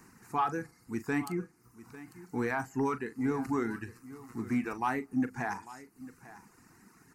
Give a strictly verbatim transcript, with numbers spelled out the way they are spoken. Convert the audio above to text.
Father, we thank you. We ask, Lord, that your word will be the light in the path.